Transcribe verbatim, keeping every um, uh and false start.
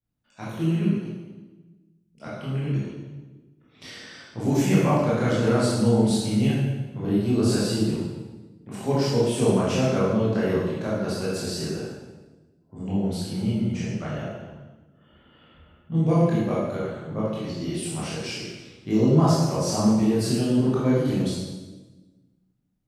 А кто не любит? А кто не любит? В Уфе бабка каждый раз в новом скине вредила соседям. В ход шло все, моча, говно и тарелки. Как достать соседа? В новом скине ничего не понятно. Ну, бабка и бабка. Бабки везде есть сумасшедшие. Илон Маск стал самым переоцененным руководителем